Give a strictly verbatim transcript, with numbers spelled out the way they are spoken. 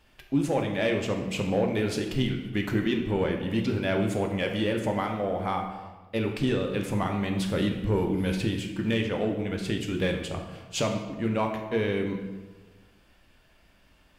Udfordringen er jo, som, som Morten ellers ikke helt vil købe ind på, at i virkeligheden er udfordringen, at vi alt for mange år har allokeret alt for mange mennesker ind på universitets, gymnasier og universitetsuddannelser, som jo nok øh,